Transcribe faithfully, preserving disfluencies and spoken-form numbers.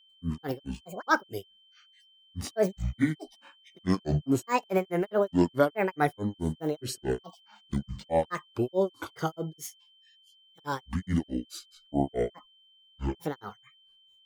Like, walk with me. On the side, and in the middle was my, my friends on the other side. Uh, Bulls, Cubs, uh, Beatles for uh, half an hour.